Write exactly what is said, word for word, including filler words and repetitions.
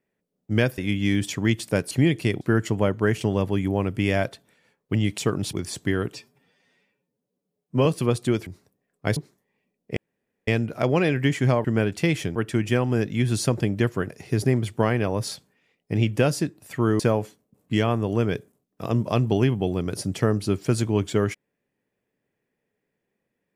method you use to reach that communicate spiritual vibrational level you want to be at when you're certain with spirit. Most of us do it through I and I want to introduce you, however, through meditation, or to a gentleman that uses something different. His name is Brian Ellis, and he does it through self beyond the limit, un- unbelievable limits in terms of physical exertion.